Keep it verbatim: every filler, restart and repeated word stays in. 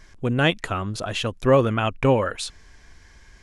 When night comes, I shall throw them outdoors.